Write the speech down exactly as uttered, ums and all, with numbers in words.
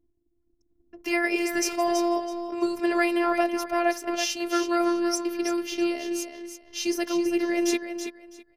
There is this whole movement right now about these products, and Shiva Rose, if you know who she is, she's like a leader in